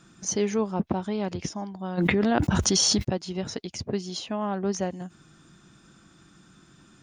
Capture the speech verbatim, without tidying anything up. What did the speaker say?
Séjour à Paris, Alexandre Guhl participe à diverses expositions à Lausanne.